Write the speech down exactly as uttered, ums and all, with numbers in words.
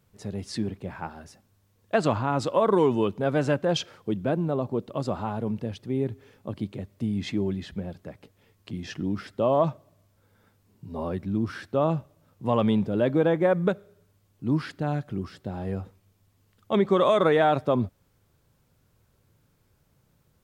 egyszer egy szürke ház. Ez a ház arról volt nevezetes, hogy benne lakott az a három testvér, akiket ti is jól ismertek. Kis lusta, nagy lusta, valamint a legöregebb, lusták lustája. Amikor arra jártam,